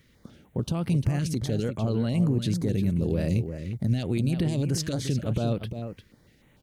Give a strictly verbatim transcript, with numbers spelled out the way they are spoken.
We're talking We're past talking each past other, each our, other. language our language is getting in the way, way, and that we, we need to have a discussion, discussion about, about